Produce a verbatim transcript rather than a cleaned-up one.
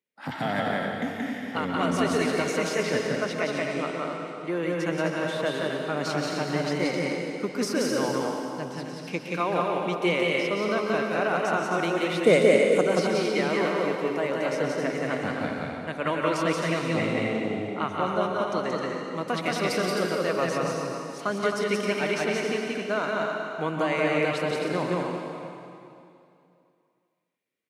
はい。あ、まあ、そうですね、脱線した人は確かに今、りょういちさんがおっしゃる話に関連して、複数のなんていうんですか結果を見て、その中からサンプリングして、正しいであろうという答えを出すみたいな、なんか論文最近読んで、あ、こんなことで、まあ、確かにそうすると、例えばその算術的なアリストテレ的な問題を出した人の